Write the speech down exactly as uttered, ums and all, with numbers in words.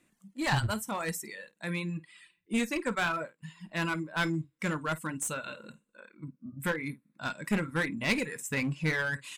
Yeah, that's how I see it. I mean, you think about, and I'm I'm going to reference a, a very uh, kind of a very negative thing here.